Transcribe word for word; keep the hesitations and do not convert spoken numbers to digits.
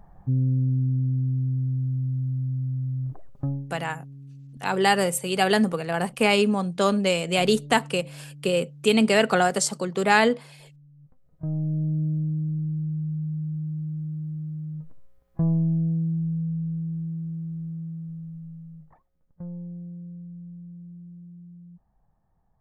Para hablar, de seguir hablando, porque la verdad es que hay un montón de, de aristas que, que tienen que ver con la batalla cultural.